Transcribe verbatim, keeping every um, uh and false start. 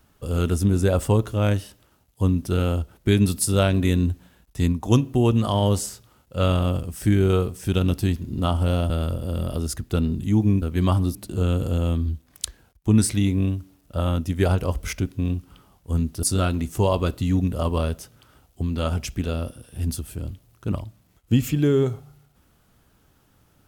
Äh, da sind wir sehr erfolgreich und äh, bilden sozusagen den, den Grundboden aus äh, für, für dann natürlich nachher, äh, also es gibt dann Jugend, wir machen so äh, äh, Bundesligen, äh, die wir halt auch bestücken und sozusagen die Vorarbeit, die Jugendarbeit, um da halt Spieler hinzuführen. Genau. Wie viele